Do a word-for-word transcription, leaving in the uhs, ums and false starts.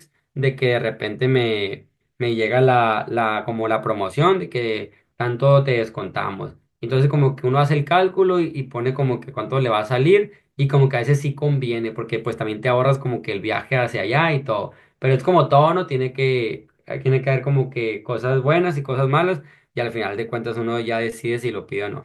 de que de repente me, me llega la, la, como la promoción de que tanto te descontamos. Entonces como que uno hace el cálculo y, y pone como que cuánto le va a salir y como que a veces sí conviene porque pues también te ahorras como que el viaje hacia allá y todo. Pero es como todo, ¿no? Tiene que, tiene que haber como que cosas buenas y cosas malas y al final de cuentas uno ya decide si lo pide o no.